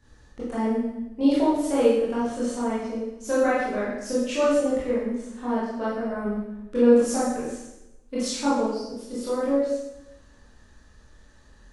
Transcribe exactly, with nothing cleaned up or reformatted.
But then, needful to say that that society, so regular, so choice in appearance, had, like our own, below the surface, its troubles, its disorders,